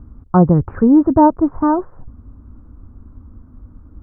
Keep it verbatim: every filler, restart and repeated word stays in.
Are there trees about this house?